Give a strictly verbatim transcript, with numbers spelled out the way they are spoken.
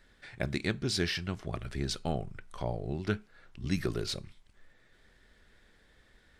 and the imposition of one of his own, called legalism.